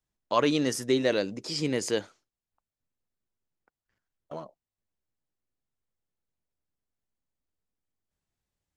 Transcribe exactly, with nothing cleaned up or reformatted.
Arı iğnesi değil herhalde. Dikiş iğnesi. Ama